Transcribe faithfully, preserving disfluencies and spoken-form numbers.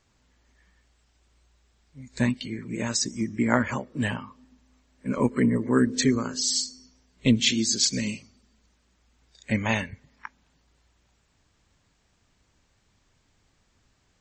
We thank you. We ask that you'd be our help now and open your word to us in Jesus' name. Amen.